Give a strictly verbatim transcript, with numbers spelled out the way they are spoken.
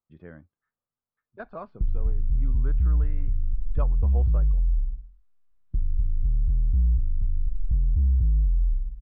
vegetarian. That's awesome. So you literally dealt with the whole cycle.